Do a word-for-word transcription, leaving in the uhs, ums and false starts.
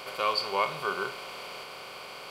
one thousand watt inverter.